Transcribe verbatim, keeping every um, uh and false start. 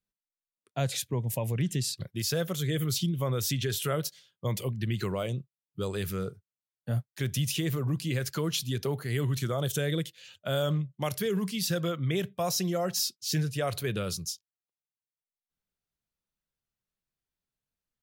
uitgesproken favoriet is. Die cijfers geven misschien van uh, C J Stroud, want ook DeMeco Ryan wel even ja. krediet geven. Rookie headcoach, die het ook heel goed gedaan heeft eigenlijk. Um, maar twee rookies hebben meer passing yards sinds het jaar tweeduizend.